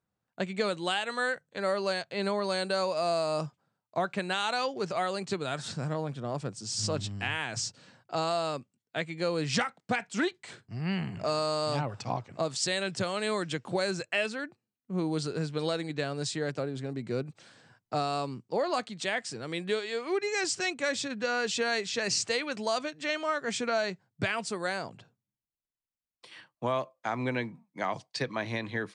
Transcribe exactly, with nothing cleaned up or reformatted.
I could go with Latimer in Orla- in Orlando. Uh, Arcanato with Arlington, but that, that Arlington offense is such mm. ass. Uh, I could go with Jacques Patrick. Mm. Uh, now we're talking of San Antonio, or Jaquez Ezzard, who was has been letting me down this year. I thought he was going to be good. Um, or Lucky Jackson. I mean, do who do you guys think I should uh, should I should I stay with Lovett, J Mark, or should I bounce around? Well, I'm gonna I'll tip my hand here